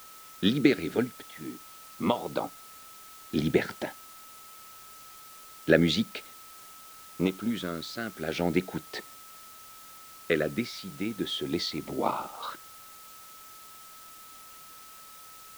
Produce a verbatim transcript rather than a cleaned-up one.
libéré, voluptueux, mordant, libertin. La musique n'est plus un simple agent d'écoute. Elle a décidé de se laisser boire.